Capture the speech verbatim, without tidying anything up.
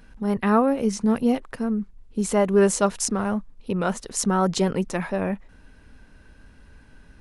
"Mine hour is not yet come," he said with a soft smile. He must have smiled gently to her.